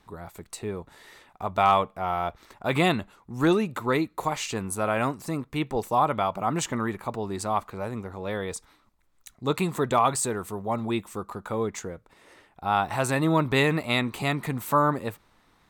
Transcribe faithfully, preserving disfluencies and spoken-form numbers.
graphic too, about, uh, again, really great questions that I don't think people thought about, but I'm just going to read a couple of these off because I think they're hilarious. Looking for dog sitter for one week for Krakoa trip. Uh, has anyone been and can confirm if